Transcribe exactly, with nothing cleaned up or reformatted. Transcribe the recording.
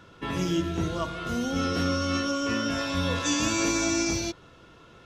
Itu aku